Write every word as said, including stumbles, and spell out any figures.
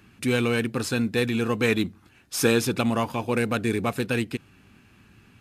tuelo ya dipersente di le robedi se se tla morago ga gore badiri ba feta